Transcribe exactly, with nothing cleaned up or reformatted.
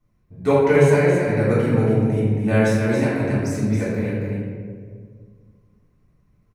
Doctor science ꯎꯅꯕꯒꯤ ꯃꯑꯣꯡꯗꯤ nurse ꯂꯣꯏꯅ ꯑꯗꯨꯝ ꯁꯤꯟꯕꯤꯔꯛꯀꯅꯤ꯫